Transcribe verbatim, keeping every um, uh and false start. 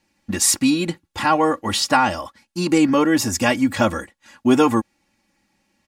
To speed, power, or style, eBay Motors has got you covered. With over